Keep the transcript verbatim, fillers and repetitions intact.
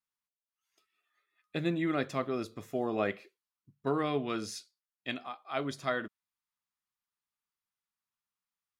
And then you and I talked about this before, like Burrow was, and I, I was tired of